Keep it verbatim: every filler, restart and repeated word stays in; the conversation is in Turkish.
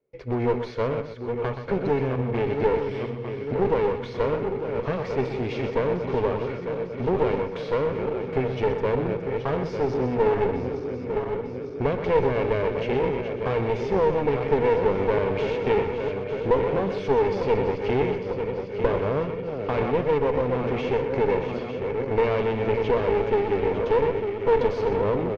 Bu yoksa hakkı duyan bir göz, bu da yoksa hak sesi işiten kulak, bu da yoksa hücceten ansızın ölüm. Naklederler ki annesi onu mektebe göndermişti. Lokman suresindeki bana anne ve babana teşekkür et mealindeki ayete gelince hocasından